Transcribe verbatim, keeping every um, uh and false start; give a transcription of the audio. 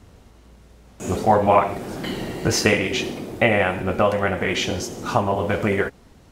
The boardwalk, the stage, and the building renovations come a little bit later.